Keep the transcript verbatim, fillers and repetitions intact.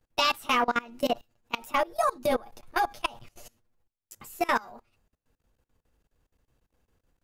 That's how I did it. That's how you'll do it. Okay. So,